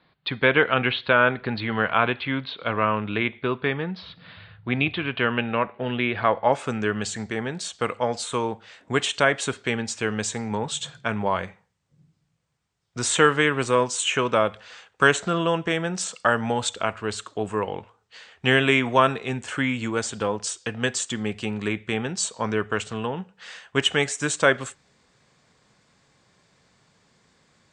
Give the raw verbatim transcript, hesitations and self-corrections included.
To better understand consumer attitudes around late bill payments, we need to determine not only how often they're missing payments, but also which types of payments they're missing most and why. The survey results show that personal loan payments are most at risk overall. Nearly one in three U S adults admits to making late payments on their personal loan, which makes this type of